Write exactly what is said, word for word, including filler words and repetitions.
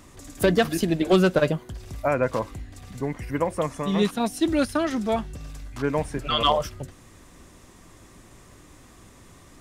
Faites gaffe s'il a des grosses attaques. Hein. Ah d'accord. Donc je vais lancer un singe. Il est sensible le singe ou pas? Je vais lancer. Non, non, je crois.